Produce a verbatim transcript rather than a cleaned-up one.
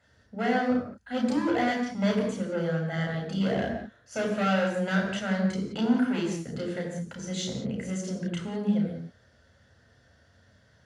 Well, I do act negatively on that idea, so far as not trying to increase the difference in position existing between him and